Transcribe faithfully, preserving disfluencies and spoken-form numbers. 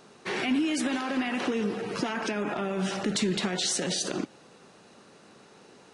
And he has been automatically clocked out of the two-touch system.